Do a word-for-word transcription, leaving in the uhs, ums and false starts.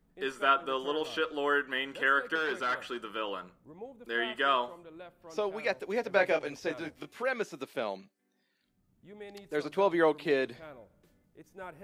is that the little shitlord main character is actually the villain. There you go. So we got to, we have to back up and say the, the premise of the film. There's a twelve-year-old kid